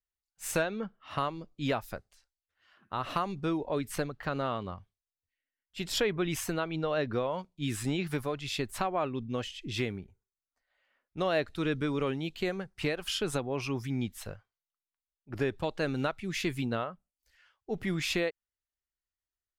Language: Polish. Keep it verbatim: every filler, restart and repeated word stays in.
Sem, Ham i Jafet. A Ham był ojcem Kanaana. Ci trzej byli synami Noego i z nich wywodzi się cała ludność ziemi. Noe, który był rolnikiem, pierwszy założył winnicę. Gdy potem napił się wina, upił się